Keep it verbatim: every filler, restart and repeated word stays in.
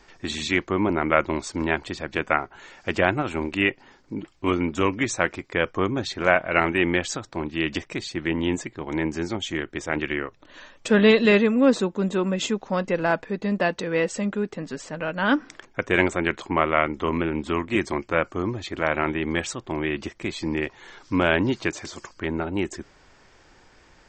Jiji Puma Namladong Smyamchi Shabjatan, a Jana Jungi, Unzogi Sakika Puma Shila, Randi Mersak Tongi, Jiki Shivininzik, Unenzonshi, Pisanjrio. Truly, Lerimgo Sukunzo Meshu Conte la Putin that way, Sanku Tenzu Sanrana. A Terang Sanjur Tumala, Domil Zorgi, Zonta, Puma Shila, Randi Mersak Tongi, Jiki Shini, Manichas Sopina Nitz.